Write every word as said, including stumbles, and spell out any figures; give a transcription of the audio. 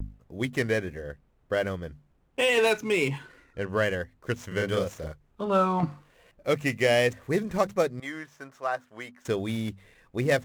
Weekend editor, Brad Oman. Hey, that's me. And writer, Chris Evangelista. Hello. Okay, guys, we haven't talked about news since last week, so we we have